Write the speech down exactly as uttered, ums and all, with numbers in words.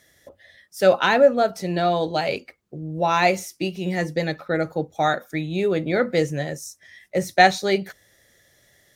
So I would love to know, like, why speaking has been a critical part for you and your business, especially